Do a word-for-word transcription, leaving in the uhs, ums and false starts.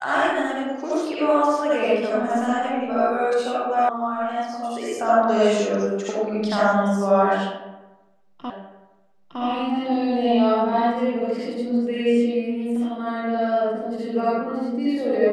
Aynen, hani kurs gibi olması da gerekiyor. Mesela ne bileyim böyle workshoplar var. Yani sonuçta İstanbul'da yaşıyoruz. Çok imkanımız var. Aynen öyle ya. Bence bakış açımız değişir. Yeni insanlarla tanışırız. Bak bunu ciddi söylüyorum.